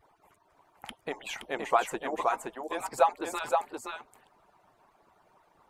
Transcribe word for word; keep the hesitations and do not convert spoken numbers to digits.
im, im Schweizer Jura. Insgesamt ist, insgesamt ist